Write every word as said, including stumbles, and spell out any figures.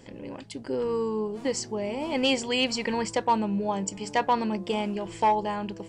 And we want to go this way. And these leaves, you can only step on them once. If you step on them again, you'll fall down to the